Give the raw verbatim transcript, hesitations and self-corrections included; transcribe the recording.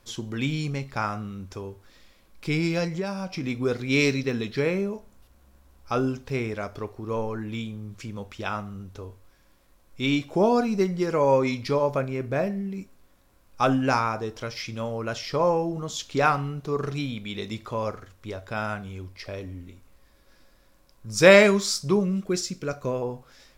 sublime canto che agli acili guerrieri dell'Egeo altera procurò l'infimo pianto, e i cuori degli eroi giovani e belli all'Ade trascinò, lasciò uno schianto orribile di corpi a cani e uccelli. Zeus dunque si placò